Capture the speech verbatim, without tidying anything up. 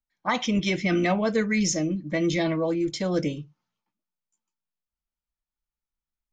I can give him no other reason than general utility.